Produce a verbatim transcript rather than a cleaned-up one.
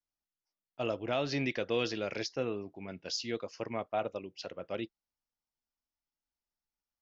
Elaborar els indicadors i la resta de documentació que forma part de l'Observatori.